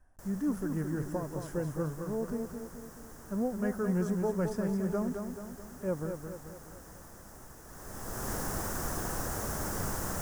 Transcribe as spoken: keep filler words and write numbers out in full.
You do forgive your thoughtless friend for her cruelty, and won't make her miserable by saying you don't? Ever.